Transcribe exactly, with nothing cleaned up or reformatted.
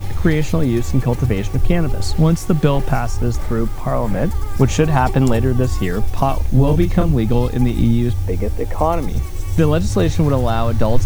recreational use and cultivation of cannabis. Once the bill passes through Parliament, which should happen later this year, pot will become legal in the E U's biggest economy. The legislation would allow adults